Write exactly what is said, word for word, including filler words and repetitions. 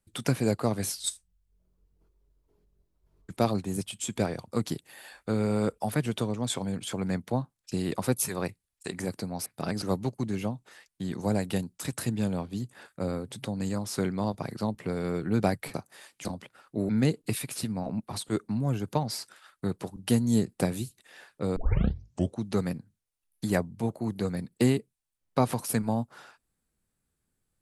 Tout à fait d'accord avec ce que tu parles des études supérieures. Ok. Euh, en fait, je te rejoins sur, mes- sur le même point. C'est, en fait, c'est vrai. C'est exactement ça. Par exemple, je vois beaucoup de gens qui, voilà, gagnent très très bien leur vie, euh, tout en ayant seulement, par exemple, euh, le bac, par exemple. Ou, mais effectivement, parce que moi, je pense que pour gagner ta vie, euh, beaucoup de domaines. Il y a beaucoup de domaines et pas forcément